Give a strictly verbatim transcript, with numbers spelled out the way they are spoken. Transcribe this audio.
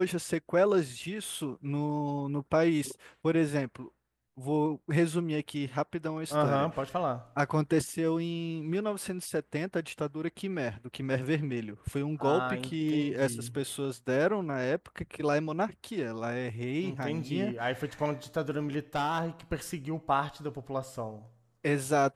hoje as sequelas disso no, no país. Por exemplo, vou resumir aqui rapidão a história. Aham, pode falar. Aconteceu em mil novecentos e setenta a ditadura Khmer, do Khmer Vermelho. Foi um Ah, golpe que essas entendi. pessoas deram na época, que lá é monarquia, lá é rei, rainha. Entendi. Aí foi tipo uma ditadura militar que perseguiu parte da população. Exato.